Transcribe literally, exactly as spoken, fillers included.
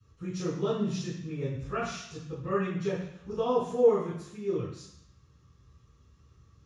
Preacher lunged at me and thrashed at the burning jet with all four of its feelers.